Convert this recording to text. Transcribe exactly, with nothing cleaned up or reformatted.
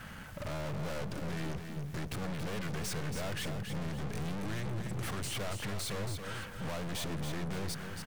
Uh, but they, they told me later, they said it actually made them angry, the first chapter or so, why we should read this.